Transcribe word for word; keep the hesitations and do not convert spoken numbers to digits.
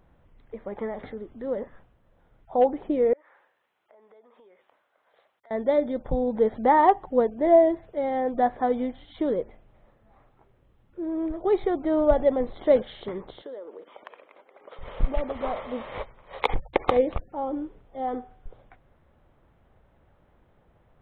if I can actually do it, hold here and then here, and then you pull this back with this, and that's how you shoot it. Mm, we should do a demonstration, shouldn't we? Then we got this face on, and